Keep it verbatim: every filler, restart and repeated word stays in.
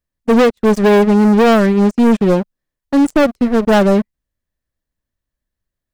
The witch was raving and roaring as usual, and said to her brother,